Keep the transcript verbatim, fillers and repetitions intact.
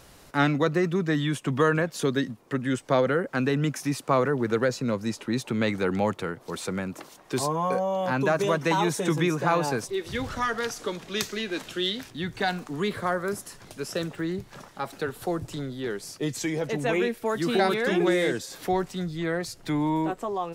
And what they do, they used to burn it, so they produce powder, and they mix this powder with the resin of these trees to make their mortar or cement. To oh, and to that's what they use to build houses. If you harvest completely the tree, you can re-harvest the same tree after fourteen years. It's, so you have to it's wait. Every fourteen you have years? to wait fourteen years to. That's a long